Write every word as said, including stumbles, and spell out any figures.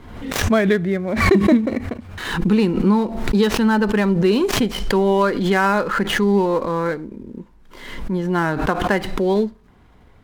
Мою любимую. Блин, ну, если надо прям дэнсить, то я хочу, э, не знаю, топтать пол